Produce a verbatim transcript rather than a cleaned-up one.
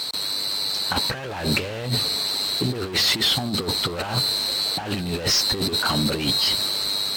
Après la guerre, il reçut son doctorat à l'université de Cambridge.